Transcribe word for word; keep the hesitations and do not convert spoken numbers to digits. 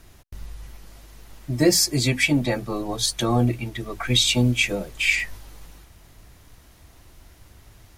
This Egyptian temple was turned into a Christian church.